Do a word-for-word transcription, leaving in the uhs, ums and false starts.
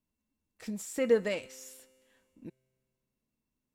Consider this.